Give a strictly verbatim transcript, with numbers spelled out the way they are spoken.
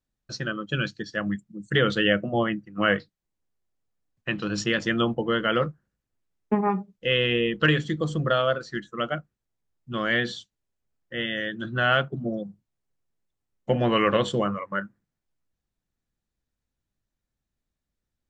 en la noche no es que sea muy, muy frío, o sea, llega como veintinueve, entonces sigue haciendo un poco de calor. Ajá. Eh, pero yo estoy acostumbrado a recibir sol acá. No es, eh, no es nada como, como doloroso o anormal.